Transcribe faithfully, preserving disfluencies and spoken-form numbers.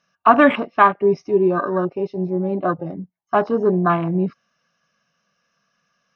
Other Hit Factory studio locations remained open, such as in Miami, Florida.